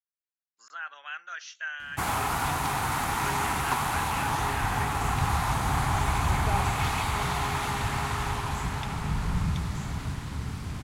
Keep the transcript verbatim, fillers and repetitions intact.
زد و بند داشتن.